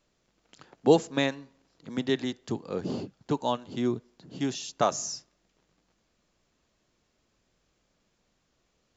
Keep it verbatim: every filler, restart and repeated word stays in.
Both men immediately took, a, took on huge, huge tasks.